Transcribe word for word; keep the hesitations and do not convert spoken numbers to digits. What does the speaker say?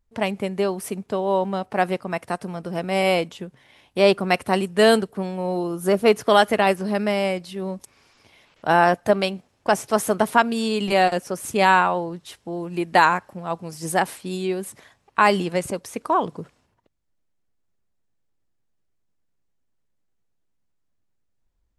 para entender o sintoma, para ver como é que tá tomando o remédio, e aí como é que tá lidando com os efeitos colaterais do remédio, ah, também com a situação da família, social, tipo, lidar com alguns desafios. Ali vai ser o psicólogo.